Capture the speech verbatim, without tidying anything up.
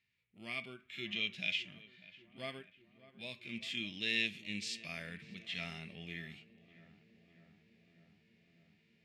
Robert Cujo Teschner. Robert, welcome to Live Inspired with John O'Leary.